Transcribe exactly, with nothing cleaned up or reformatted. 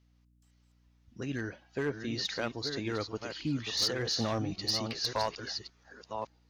Later, Veriphes travels to Europe with a huge Saracen army to seek his father.